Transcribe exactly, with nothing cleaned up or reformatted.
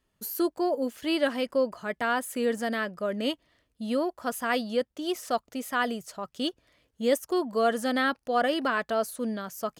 मुसुको उफ्रिरहेको घटा सिर्जना गर्ने यो खसाइ यति शक्तिशाली छ कि यसको गर्जना परैबाट सुन्न सकिन्छ।